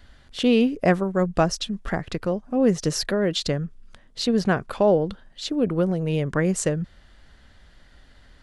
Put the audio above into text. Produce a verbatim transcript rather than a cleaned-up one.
She, ever robust and practical, always discouraged him. She was not cold. She would willingly embrace him.